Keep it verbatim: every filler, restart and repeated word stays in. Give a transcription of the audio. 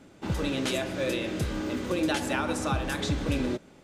Putting in the effort in and putting that doubt aside and actually putting the